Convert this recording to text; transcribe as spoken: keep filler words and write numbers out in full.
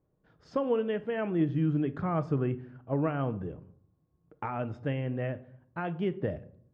Someone in their family is using it constantly around them. I understand that. I get that.